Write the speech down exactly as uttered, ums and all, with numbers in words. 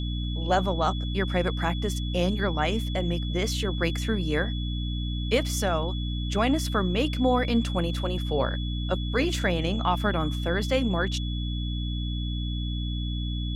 level up your private practice and your life and make this your breakthrough year? If so, join us for Make More in twenty twenty-four, a free training offered on Thursday, March